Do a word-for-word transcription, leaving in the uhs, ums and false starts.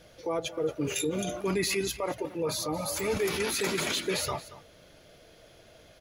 adequados para o consumo, fornecidos para a população, sem o devido serviço dispensado.